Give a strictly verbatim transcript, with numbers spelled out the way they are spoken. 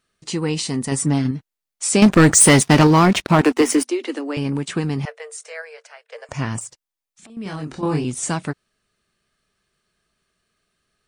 situations as men. Sandberg says that a large part of this is due to the way in which women have been stereotyped in the past. Female employees suffer